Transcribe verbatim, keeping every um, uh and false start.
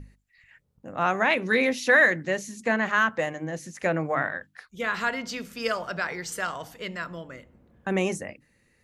All right, reassured this is going to happen and this is going to work. Yeah. How did you feel about yourself in that moment? Amazing.